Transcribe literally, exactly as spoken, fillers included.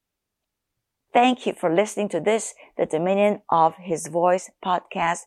Thank you for listening to this, the Dominion of His Voice podcast